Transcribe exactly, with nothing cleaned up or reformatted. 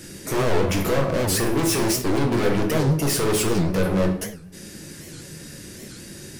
Teologico è un servizio disponibile agli utenti solo su internet.